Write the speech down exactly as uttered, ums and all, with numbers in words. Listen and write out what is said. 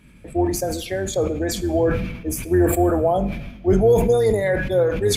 forty cents a share, so the risk reward is three or four to one. With Wolf Millionaire, the risk